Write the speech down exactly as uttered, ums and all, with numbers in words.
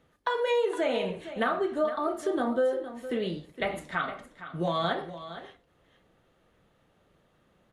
Amazing. Now we go on to number three. Let's count. One,